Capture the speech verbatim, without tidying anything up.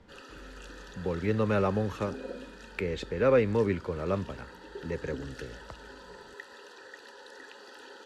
Volviéndome a la monja, que esperaba inmóvil con la lámpara, le pregunté: